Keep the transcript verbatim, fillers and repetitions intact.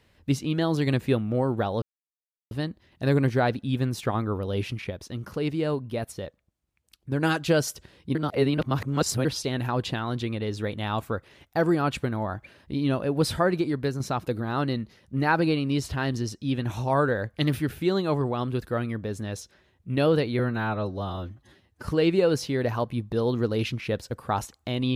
These emails are going to feel more relevant, and they're going to drive even stronger relationships. And Klaviyo gets it. They're not just, you know, you know, must understand how challenging it is right now for every entrepreneur. You know, it was hard to get your business off the ground, and navigating these times is even harder. And if you're feeling overwhelmed with growing your business, know that you're not alone. Klaviyo is here to help you build relationships across any